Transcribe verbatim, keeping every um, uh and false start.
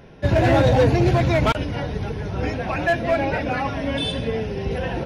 పండేసుకొని